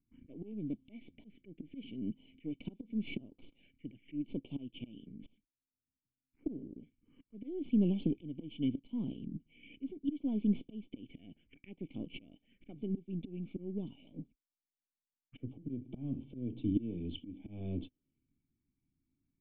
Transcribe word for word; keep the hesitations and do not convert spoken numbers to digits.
but we're in the best possible position to recover from shocks to the food supply chains. Hmm. Although we've seen a lot of innovation over time, isn't utilising space data for agriculture something we've been doing for a while? For probably about thirty years, we've had